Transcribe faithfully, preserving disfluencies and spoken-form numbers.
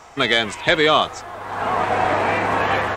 against heavy odds.